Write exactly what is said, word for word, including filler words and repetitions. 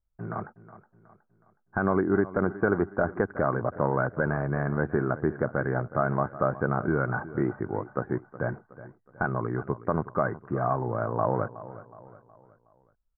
Hän oli yrittänyt selvittää, ketkä olivat olleet veneineen vesillä pitkäperjantain vastaisena yönä viisi vuotta sitten. Hän oli jututtanut kaikkia alueella olet.